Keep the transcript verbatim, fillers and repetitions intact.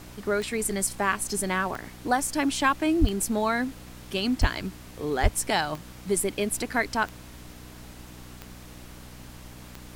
He groceries in as fast as an hour. Less time shopping means more game time. Let's go. Visit Instacart dot com.